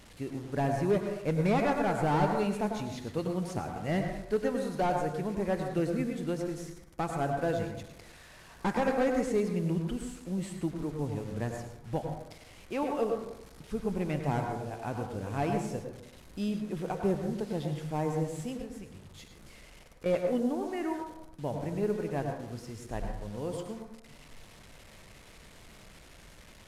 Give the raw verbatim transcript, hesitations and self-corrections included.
O Brasil é, é mega atrasado em estatística, todo mundo sabe, né? Então temos os dados aqui, vamos pegar de dois mil e vinte e dois que eles passaram para a gente. A cada quarenta e seis minutos, um estupro ocorreu no Brasil. Bom, eu, eu fui cumprimentar a, a doutora Raíssa e a pergunta que a gente faz é sempre a seguinte. É, o número... Bom, primeiro, obrigada por vocês estarem conosco.